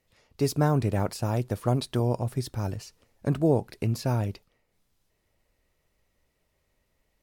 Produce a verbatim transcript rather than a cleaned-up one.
dismounted outside the front door of his palace, and walked inside.